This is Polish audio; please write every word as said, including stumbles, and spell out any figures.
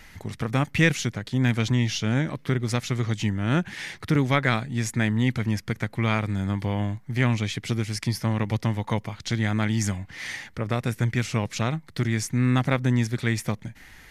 kurs, prawda? Pierwszy taki, najważniejszy, od którego zawsze wychodzimy, który, uwaga, jest najmniej pewnie spektakularny, no bo wiąże się przede wszystkim z tą robotą w okopach, czyli analizą, prawda? To jest ten pierwszy obszar, który jest naprawdę niezwykle istotny.